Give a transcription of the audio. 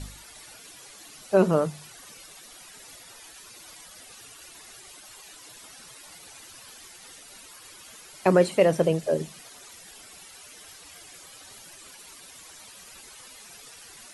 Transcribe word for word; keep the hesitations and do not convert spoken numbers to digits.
Aham. É uma diferença bem grande.